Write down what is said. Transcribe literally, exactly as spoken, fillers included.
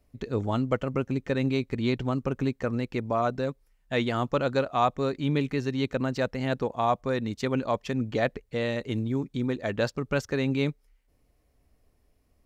One button पर click करेंगे। Create one पर क्लिक करने के बाद यहाँ पर अगर आप ईमेल के ज़रिए करना चाहते हैं तो आप नीचे वाले option get a new email address पर प्रेस करेंगे।